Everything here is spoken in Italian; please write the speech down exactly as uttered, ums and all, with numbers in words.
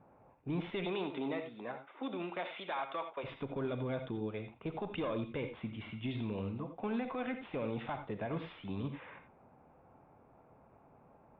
L'inserimento in Adina fu dunque affidato a questo collaboratore, che copiò i pezzi di Sigismondo con le correzioni fatte da Rossini